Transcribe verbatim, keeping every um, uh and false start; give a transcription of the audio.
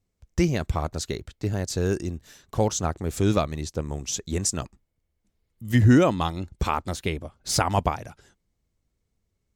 Det her partnerskab, det har jeg taget en kort snak med fødevareminister Mogens Jensen om. Vi hører mange partnerskaber, samarbejder.